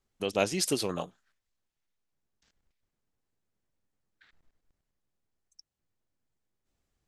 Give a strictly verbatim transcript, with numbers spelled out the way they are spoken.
Dos nazistas ou não?